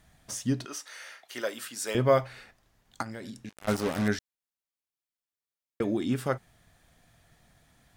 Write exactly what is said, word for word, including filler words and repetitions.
passiert ist. Khelaifi selber engagiert, also engagiert der UEFA